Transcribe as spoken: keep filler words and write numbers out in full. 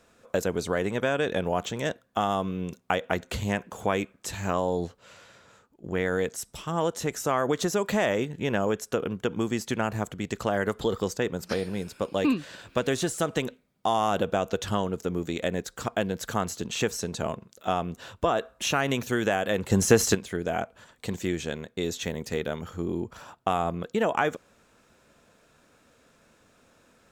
as I was writing about it and watching it. Um, I, I can't quite tell where its politics are, which is okay. You know, it's the, the movies do not have to be declarative political statements by any means, but like, but there's just something odd about the tone of the movie and its and its constant shifts in tone. Um, but shining through that and consistent through that confusion is Channing Tatum, who, um, you know, I've